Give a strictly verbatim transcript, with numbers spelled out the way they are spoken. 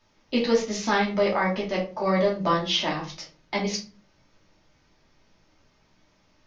It was designed by architect Gordon Bunshaft and is